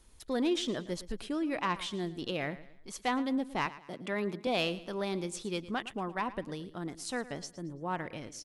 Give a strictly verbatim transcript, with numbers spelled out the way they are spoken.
Explanation of this peculiar action of the air is found in the fact that during the day the land is heated much more rapidly on its surface than the water is.